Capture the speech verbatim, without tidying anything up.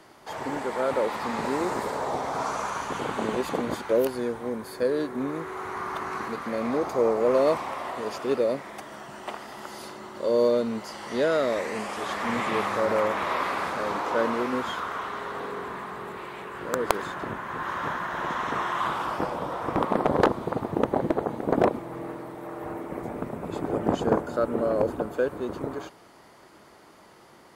Ich bin gerade auf dem Weg in Richtung Stausee Hohenfelden mit meinem Motorroller. Hier steht er. Und ja, und ich genieße jetzt gerade ein klein wenig Aussicht. Ich bin mich gerade mal auf dem Feldweg hingestellt.